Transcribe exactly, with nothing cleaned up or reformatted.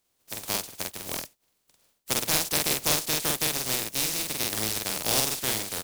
in a cost-effective way. For the past decade plus, DistroKid has made it easy to get your music on all the streaming services.